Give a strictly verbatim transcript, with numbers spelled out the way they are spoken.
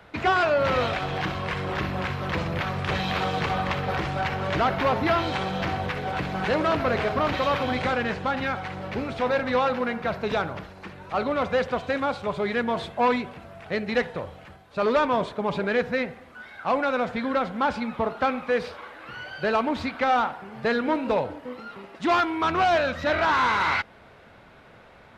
La actuación de un hombre que pronto va a publicar en España un soberbio álbum en castellano. Algunos de estos temas los oiremos hoy en directo. Saludamos, como se merece, a una de las figuras más importantes de la música del mundo, Joan Manuel Serrat.